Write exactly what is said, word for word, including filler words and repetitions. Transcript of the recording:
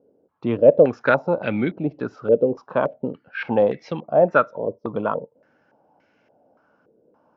Die Rettungsgasse ermöglicht es Rettungskräften, schnell zum Einsatzort zu gelangen.